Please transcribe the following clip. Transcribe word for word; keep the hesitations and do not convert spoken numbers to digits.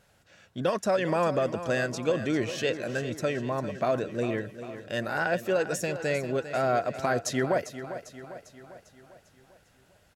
You don't tell your mom about the plans, you go do your shit, and then you tell your mom about it later. And I feel like the same thing would uh, apply to your wife.